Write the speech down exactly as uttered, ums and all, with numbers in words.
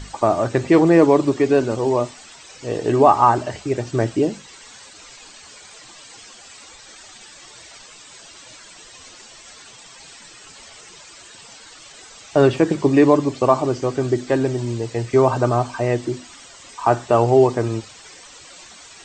فكان في اغنيه برضو كده اللي هو آه، الوقعه الاخيره، سمعتيها؟ انا مش فاكر كوبليه برضو بصراحه، بس هو كان بيتكلم ان كان في واحده معاه في حياته حتى وهو كان